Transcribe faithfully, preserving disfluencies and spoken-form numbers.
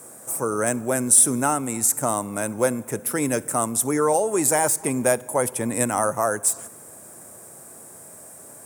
And when tsunamis come and when Katrina comes, we are always asking that question in our hearts.